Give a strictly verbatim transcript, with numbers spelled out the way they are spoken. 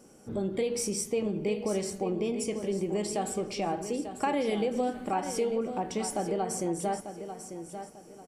întreg sistem de corespondențe prin diverse asociații care relevă traseul acesta de la senzație.